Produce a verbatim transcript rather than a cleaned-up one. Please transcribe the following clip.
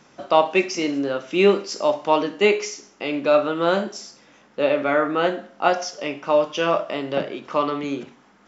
topics in the fields of politics and governance, the environment, arts and culture, and the economy.